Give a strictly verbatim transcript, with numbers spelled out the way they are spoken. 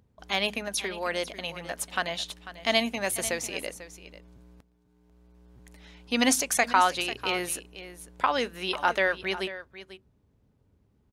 anything that's rewarded, anything that's punished, and anything that's associated. Humanistic psychology is probably the other really